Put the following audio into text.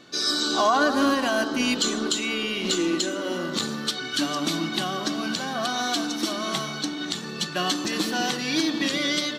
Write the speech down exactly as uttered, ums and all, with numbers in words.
आधा राती बिउजिएर जाउँ जाउँ लाग्छ दाँतेसरी